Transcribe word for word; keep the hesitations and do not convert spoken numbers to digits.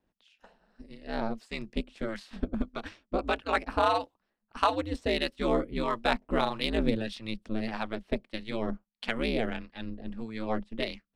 Yeah, I've seen pictures, but, but but like how how would you say that your your background in a village in Italy have affected your career and and and who you are today?